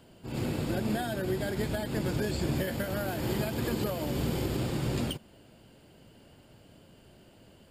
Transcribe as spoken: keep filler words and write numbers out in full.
Doesn't matter, we got to get back in position here. Alright, you got the control.